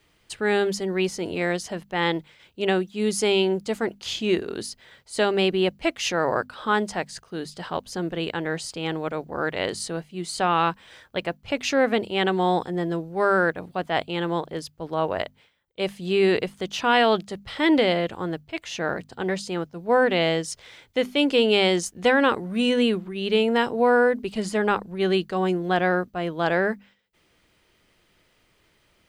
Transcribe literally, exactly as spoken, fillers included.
rooms in recent years have been, you know, using different cues. So maybe a picture or context clues to help somebody understand what a word is. So if you saw like a picture of an animal and then the word of what that animal is below it, if you if the child depended on the picture to understand what the word is, the thinking is they're not really reading that word because they're not really going letter by letter.